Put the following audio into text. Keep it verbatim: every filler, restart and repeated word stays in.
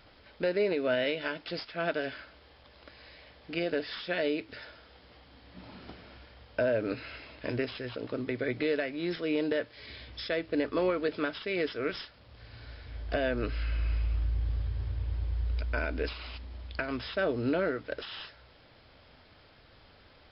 But anyway, I just try to get a shape. Um, and this isn't going to be very good. I usually end up shaping it more with my scissors. Um, I just, I'm so nervous.